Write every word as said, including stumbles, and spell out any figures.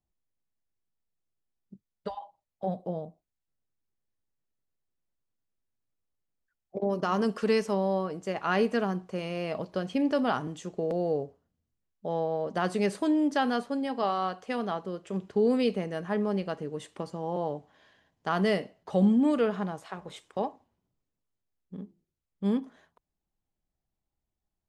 너, 어, 어. 어, 나는 그래서 이제 아이들한테 어떤 힘듦을 안 주고, 어, 나중에 손자나 손녀가 태어나도 좀 도움이 되는 할머니가 되고 싶어서 나는 건물을 하나 사고 싶어. 응? 응?